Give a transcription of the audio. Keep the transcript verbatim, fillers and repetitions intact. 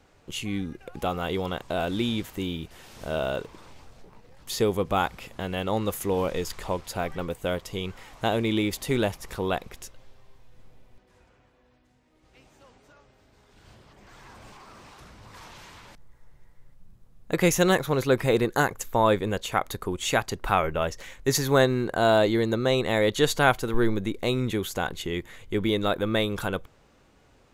once you've done that, you want to uh, leave the uh, silver back, and then on the floor is cog tag number thirteen. That only leaves two left to collect. Okay, so the next one is located in Act five in the chapter called Shattered Paradise. This is when uh, you're in the main area, just after the room with the angel statue. You'll be in like the main kind of